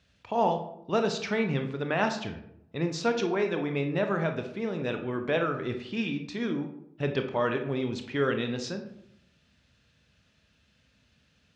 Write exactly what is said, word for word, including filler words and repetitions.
Paul, let us train him for the master, and in such a way that we may never have the feeling that it were better if he, too, had departed when he was pure and innocent.